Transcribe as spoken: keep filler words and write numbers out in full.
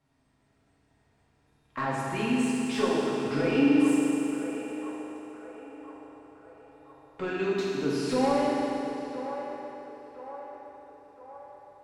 As these choke drains pollute the soil,